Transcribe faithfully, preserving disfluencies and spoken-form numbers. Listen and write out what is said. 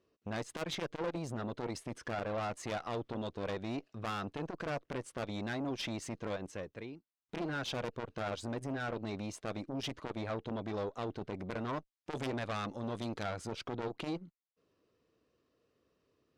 Najstaršia televízna motoristická relácia Automoto Revue vám tentokrát predstaví najnovší Citroën cé tri, prináša reportáž z medzinárodnej výstavy úžitkových automobilov Autotech Brno, povieme vám o novinkách zo Škodovky,